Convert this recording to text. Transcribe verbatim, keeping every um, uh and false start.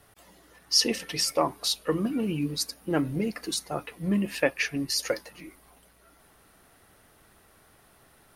Safety stocks are mainly used in a make-to-stock manufacturing strategy.